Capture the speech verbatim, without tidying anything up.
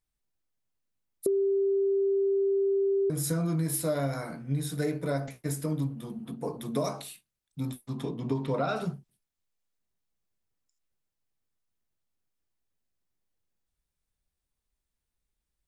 Pensando nessa, nisso daí para a questão do, do, do, do doc, do, do, do doutorado?